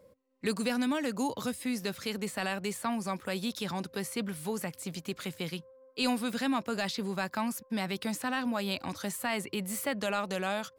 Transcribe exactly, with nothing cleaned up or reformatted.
Le gouvernement Legault refuse d'offrir des salaires décents aux employés qui rendent possible vos activités préférées. Et on veut vraiment pas gâcher vos vacances, mais avec un salaire moyen entre seize et dix-sept dollars de l'heure,